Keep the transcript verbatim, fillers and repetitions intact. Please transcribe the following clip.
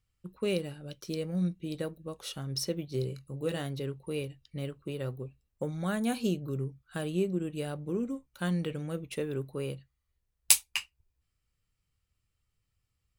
Birikwera batairemu omupiira ogu barikushambisa ebigyere ogw'erangi erikwera n'erikwiragura. Omu mwanya ahaiguru hariyo eiguru rya bururu kandi ririmu ebicu ebirikwera.